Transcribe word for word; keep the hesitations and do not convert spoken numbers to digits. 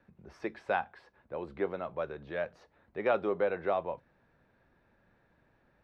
the six sacks that was given up by the Jets. They got to do a better job of